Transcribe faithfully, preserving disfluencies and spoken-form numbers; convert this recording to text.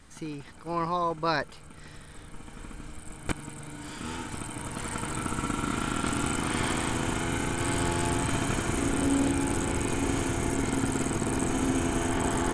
See, cornhole butt.